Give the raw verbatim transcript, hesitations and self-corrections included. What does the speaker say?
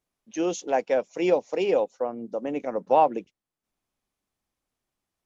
just like a Frio Frio from Dominican Republic.